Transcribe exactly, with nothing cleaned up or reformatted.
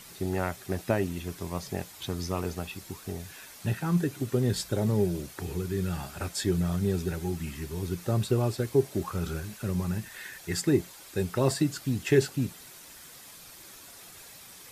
tím nějak netají, že to vlastně převzali z naší kuchyně. Nechám teď úplně stranou pohledy na racionální a zdravou výživu. Zeptám se vás jako kuchaře, Romane, jestli ten klasický český